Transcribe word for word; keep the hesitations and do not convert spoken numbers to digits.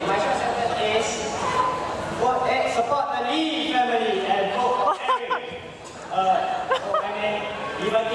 My first sentence is what eh, support the Lee family and vote for Eric. Uh, so I mean, even